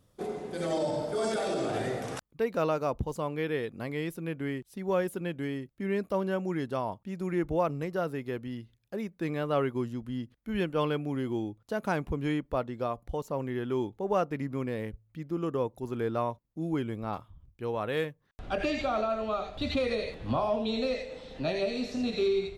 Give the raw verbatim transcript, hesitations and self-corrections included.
ကျွန်တော်ပြောကြလိုပါတယ်တိတ်ကာလကဖော်ဆောင်ခဲ့တဲ့နိုင်ငံရေးစနစ်တွေစီးပွားရေးစနစ်တွေပြည်တွင်းတောင်းကျမ်းမှုတွေကြောင့်ပြည်သူတွေဘဝနှိမ့်ကျစေခဲ့ပြီးအဲ့ဒီသင်ခန်းစာတွေကိုယူပြီးပြုပြင်ပြောင်းလဲမှုတွေကိုကြန့်ခိုင်ဖွံ့ဖြိုးရေးပါတီကဖော်ဆောင်နေတယ်လို့ပုဗ္ဗသတိမျိုးနဲ့ပြည်သူ့လွှတ်တော်ကိုယ်စားလှယ်လောင်းဦးဝေလွင်ကပြောပါတယ်အတိတ်ကာလတုန်းကဖြစ်ခဲ့တဲ့မအောင်မြင်တဲ့နိုင်ငံရေးစနစ်တွေ